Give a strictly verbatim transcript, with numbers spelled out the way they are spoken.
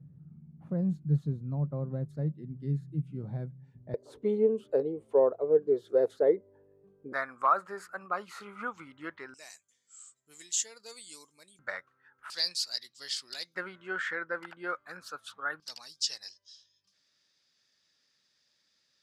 Friends, this is not our website. In case if you have experienced any fraud over this website, then watch this unbiased review video till then. We will share the your money back. Friends, I request you like the video, share the video and subscribe to my channel.